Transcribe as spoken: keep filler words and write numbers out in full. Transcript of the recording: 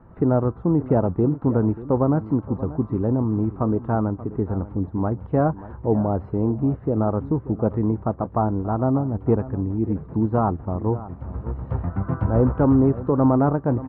Fianaratsoa ny fiarabe mitondra ny fitaovana sy ny kojakoja ilaina amin'ny fametrahana ny tetezana vonjimaika ao Mazengy. Fianaratsoa vokatry ny fahatapahan'ny lalana nateraky ny rivodoza Alvaro. Naemitra amin'ny fotoana manaraka ny